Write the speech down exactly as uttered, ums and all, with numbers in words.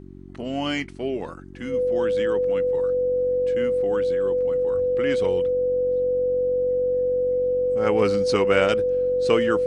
point four. two forty point four. two forty point four. Please hold. That wasn't so bad. So your